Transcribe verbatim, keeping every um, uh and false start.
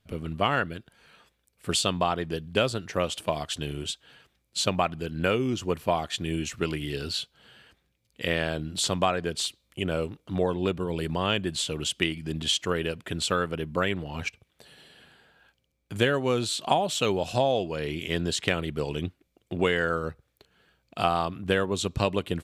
of environment for somebody that doesn't trust Fox News, somebody that knows what Fox News really is, and somebody that's, you know, more liberally minded, so to speak, than just straight up conservative brainwashed. There was also a hallway in this county building where um, there was a public